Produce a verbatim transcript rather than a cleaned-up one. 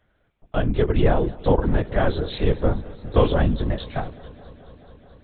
En Gabriel torna a casa seva dos anys més tard.